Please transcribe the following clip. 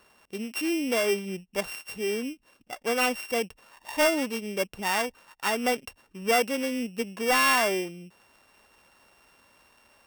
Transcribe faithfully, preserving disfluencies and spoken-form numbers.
Didn't you know, you buffoon, that when I said holding the plough, I meant reddening the ground?